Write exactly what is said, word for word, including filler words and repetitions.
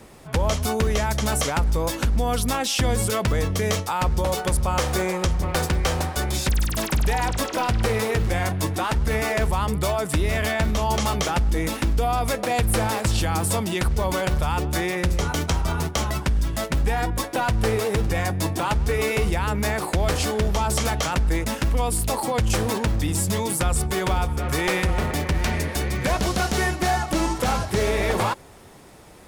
Бо тут як на свято можна щось зробити або поспати. Депутати, депутати, вам довірено мандати, доведеться з часом їх повертати. Депутати, депутати, я не хочу вас лякати, просто хочу пісню заспівати. Депутати, депутати.